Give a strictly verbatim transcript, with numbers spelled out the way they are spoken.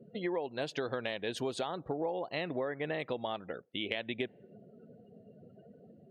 thirty-year-old Nestor Hernandez was on parole and wearing an ankle monitor. He had to get